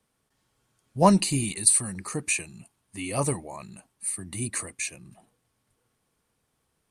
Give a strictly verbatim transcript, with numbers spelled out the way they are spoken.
One key is for encryption, the other one for decryption.